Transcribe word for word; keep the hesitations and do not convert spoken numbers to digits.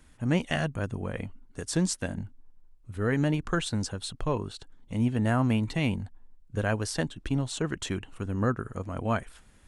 I may add, by the way, that since then, very many persons have supposed, and even now maintain, that I was sent to penal servitude for the murder of my wife.